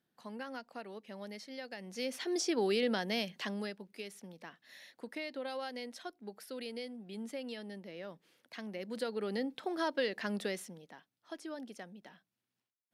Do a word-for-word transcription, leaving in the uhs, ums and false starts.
건강 악화로 병원에 실려간 지 삼십오 일 만에 당무에 복귀했습니다. 국회에 돌아와 낸 첫 목소리는 민생이었는데요. 당 내부적으로는 통합을 강조했습니다. 허지원 기자입니다.